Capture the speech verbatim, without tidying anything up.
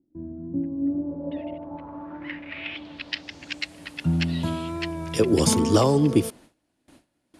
It wasn't long before